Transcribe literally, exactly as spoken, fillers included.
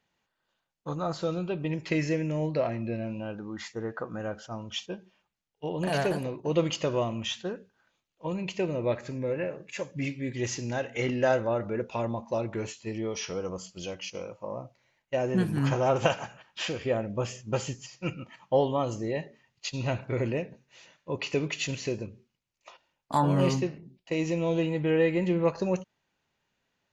Ondan sonra da benim teyzemin oğlu da aynı dönemlerde bu işlere ka- merak salmıştı. O, onun Evet. kitabını, o da bir kitabı almıştı. Onun kitabına baktım böyle. Çok büyük büyük resimler, eller var, böyle parmaklar gösteriyor. Şöyle basılacak, şöyle falan. Ya Hı dedim bu hı. kadar da yani basit, basit olmaz diye içimden böyle o kitabı küçümsedim. Sonra işte Anladım. teyzemin oğlu yine bir araya gelince bir baktım o